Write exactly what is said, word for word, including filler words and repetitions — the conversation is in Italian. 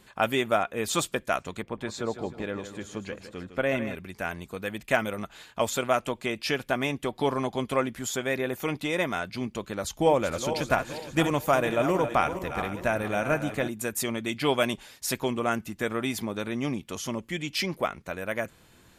aveva eh, sospettato che potessero compiere lo stesso gesto. Il premier britannico David Cameron ha osservato che certamente occorrono controlli più severi alle frontiere, ma ha aggiunto che la scuola e la società devono fare la loro parte per evitare la radicalizzazione dei giovani. Secondo l'antiterrorismo del Regno Unito sono più di cinquanta le ragazze